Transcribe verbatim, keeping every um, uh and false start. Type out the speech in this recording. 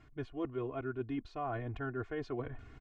Miss Woodville uttered a deep sigh and turned her face away.